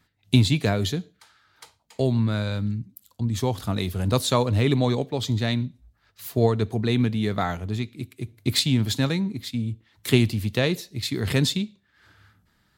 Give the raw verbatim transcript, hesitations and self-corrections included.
in ziekenhuizen om, uh, om die zorg te gaan leveren. En dat zou een hele mooie oplossing zijn voor de problemen die er waren. Dus ik, ik, ik, ik zie een versnelling, ik zie creativiteit, ik zie urgentie.